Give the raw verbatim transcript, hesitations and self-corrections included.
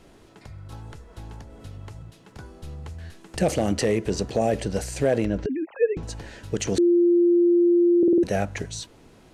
Teflon tape is applied to the threading of the new fittings, which will adapters.